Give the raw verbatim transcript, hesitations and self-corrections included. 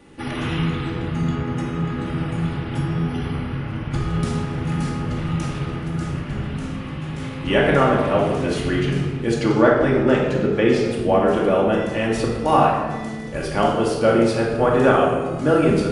The economic health of this region is directly linked to the basin's water development and supply. As countless studies have pointed out, millions of